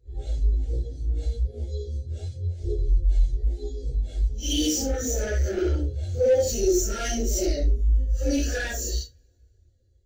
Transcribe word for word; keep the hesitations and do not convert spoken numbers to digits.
e source dot com, Pro Tools nine ten, free classes.